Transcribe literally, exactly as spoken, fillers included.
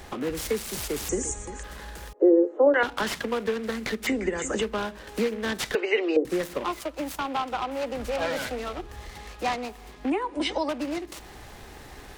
Böyle sessiz sessiz. Ee, sonra aşkıma dön, ben kötüyüm biraz. Acaba yayından çıkabilir miyim diye sor. Az çok insandan da anlayabileceğimi evet. düşünüyorum. Yani ne yapmış olabilir?